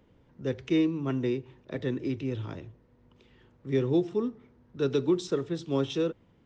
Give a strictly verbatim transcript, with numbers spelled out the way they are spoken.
that came Monday at an eight-year high. We are hopeful that the good surface moisture